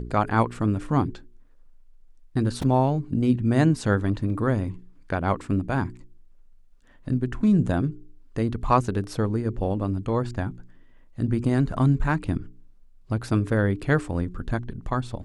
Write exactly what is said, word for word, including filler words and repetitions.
got out from the front, and a small, neat manservant in grey got out from the back. And between them they deposited Sir Leopold on the doorstep and began to unpack him, like some very carefully protected parcel.